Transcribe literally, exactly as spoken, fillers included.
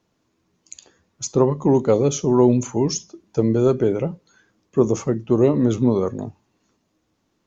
Es troba col·locada sobre un fust, també de pedra, però de factura més moderna.